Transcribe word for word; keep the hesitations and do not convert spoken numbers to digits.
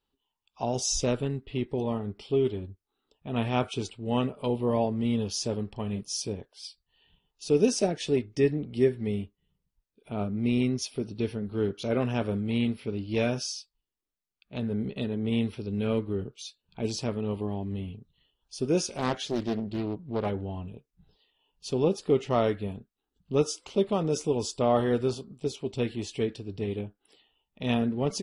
all seven people are included, and I have just one overall mean of seven point eight six. So this actually didn't give me uh, means for the different groups. I don't have a mean for the yes and, the, and a mean for the no groups. I just have an overall mean. So this actually didn't do what I wanted. So let's go try again. Let's click on this little star here. This, this will take you straight to the data. And once